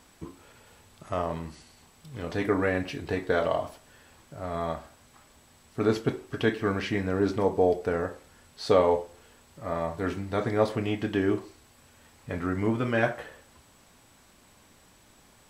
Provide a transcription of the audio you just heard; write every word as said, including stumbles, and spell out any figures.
um, you know, take a wrench and take that off. Uh, for this particular machine, there is no bolt there, so uh, there's nothing else we need to do. And to remove the mech,